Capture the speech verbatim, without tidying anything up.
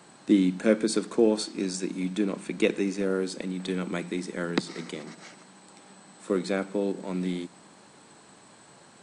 The purpose, of course, is that you do not forget these errors and you do not make these errors again. For example, on the